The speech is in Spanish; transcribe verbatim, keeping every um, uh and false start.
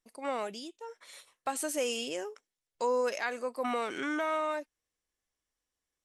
Es como ahorita, pasa seguido, o algo como, no,